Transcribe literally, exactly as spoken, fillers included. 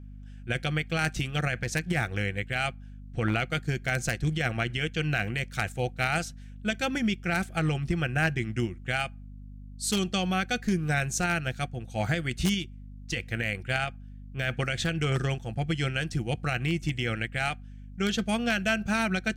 และก็ไม่กล้าทิ้งอะไรไปสักอย่างเลยนะครับผลลัพธ์ก็คือการใส่ทุกอย่างมาเยอะจนหนังเนี่ยขาดโฟกัสและก็ไม่มีกราฟอารมณ์ที่มันน่าดึงดูดครับส่วนต่อมาก็คืองานสร้างนะครับผมขอให้ไว้ที่เจ็ดคะแนนครับงานโปรดักชันโดยรวมของภาพยนตร์นั้นถือว่าปราณีตทีเดียวนะครับโดยเฉพาะงานด้านภาพและก็